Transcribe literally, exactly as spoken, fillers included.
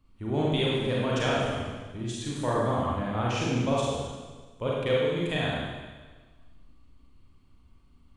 You won't be able to get much out of him. He's too far gone, and I shouldn't bustle. But get what you can.